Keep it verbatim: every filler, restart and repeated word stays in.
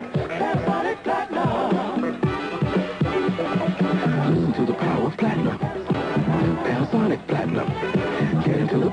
Listen to the power of platinum. Panasonic Platinum. Get into the